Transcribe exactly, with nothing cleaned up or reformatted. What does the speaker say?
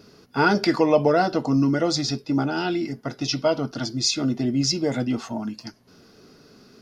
Ha anche collaborato con numerosi settimanali e partecipato a trasmissioni televisive e radiofoniche.